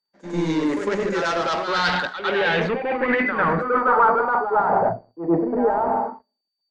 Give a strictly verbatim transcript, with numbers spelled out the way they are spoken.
que foi retirado da placa. Aliás, o componente não, estamos aguardando a placa. Ele criar